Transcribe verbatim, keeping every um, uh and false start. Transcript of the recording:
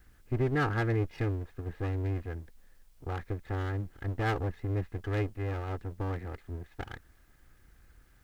He did not have any chums for the same reason, lack of time, and doubtless he missed a great deal out of boyhood from this fact.